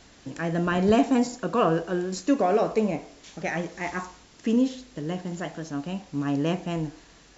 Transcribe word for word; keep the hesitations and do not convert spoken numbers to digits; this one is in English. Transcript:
I the my left hand s~ got a a still got a lot of thing eh okay I I af~ finish the left hand side first okay my left hand